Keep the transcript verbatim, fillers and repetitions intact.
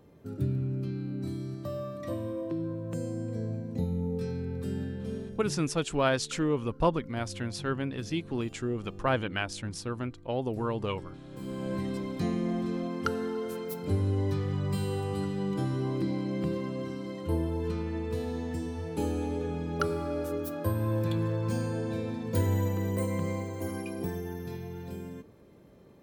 What is in such wise true of the public master and servant is equally true of the private master and servant all the world over.